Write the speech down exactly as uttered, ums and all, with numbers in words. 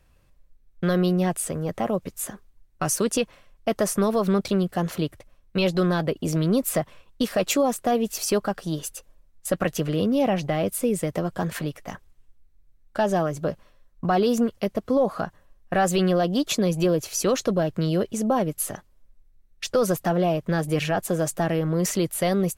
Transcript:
Но меняться не торопится. По сути, это снова внутренний конфликт между «надо измениться» и «хочу оставить все как есть». Сопротивление рождается из этого конфликта. Казалось бы, болезнь — это плохо. Разве не логично сделать все, чтобы от нее избавиться? Что заставляет нас держаться за старые мысли, ценности